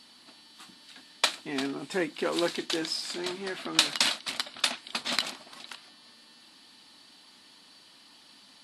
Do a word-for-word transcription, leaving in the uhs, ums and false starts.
And I'll take a look at this thing here from the